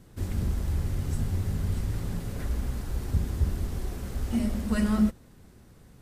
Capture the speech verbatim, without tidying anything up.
Eh, bueno,